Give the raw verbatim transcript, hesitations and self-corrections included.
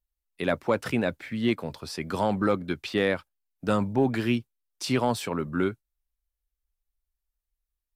et la poitrine appuyée contre ces grands blocs de pierre d'un beau gris tirant sur le bleu,